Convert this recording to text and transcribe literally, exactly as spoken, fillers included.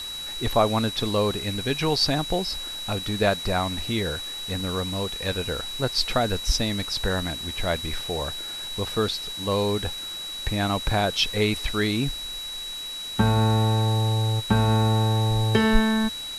If I wanted to load individual samples, I would do that down here in the remote editor. Let's try that same experiment we tried before. We'll first load piano patch A three.